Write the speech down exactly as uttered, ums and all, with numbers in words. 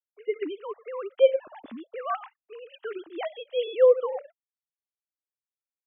設備とっておいて、君では一人に痩せていようと。